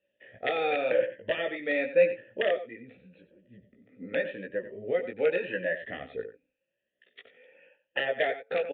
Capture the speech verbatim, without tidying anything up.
Uh, Bobby, man, thank you. Well, you mentioned it. What, what is your next concert? I've got a couple